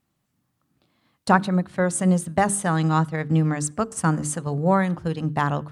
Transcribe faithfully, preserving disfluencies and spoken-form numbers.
Doctor McPherson is the best-selling author of numerous books on the Civil War, including Battle